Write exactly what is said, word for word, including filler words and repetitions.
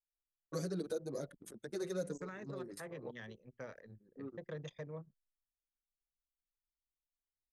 الوحيده اللي بتقدم اكل، فانت كده كده بس انا هتبقى عايز اقول لك مميز، حاجه، فاهم إن قصدي؟ يعني انت ال- مم. الفكره دي حلوه،